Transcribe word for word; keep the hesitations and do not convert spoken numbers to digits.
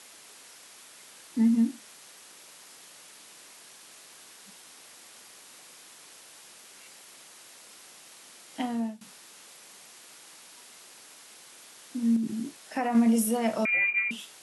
Hı hı. Evet. Hımm. Karamelize olabilir.